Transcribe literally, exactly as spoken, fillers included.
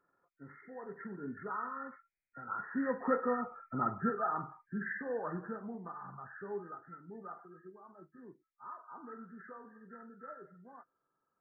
and fortitude and drive, and I feel quicker, and I get, I'm, he's sore, he can't move my, my shoulders, I can't move it. I feel like, what I'm going to do? I, I'm ready to do shoulders again today if you want.